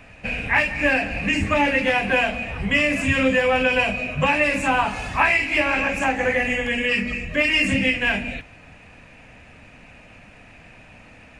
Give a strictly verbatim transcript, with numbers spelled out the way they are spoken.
ඇත්ත නිෂ්පාදකයාට මේ සියලු දේවල් වල බලය සහ අයිතිය ආරක්ෂා කර ගැනීම වෙනුවෙන් පෙනී සිටින්න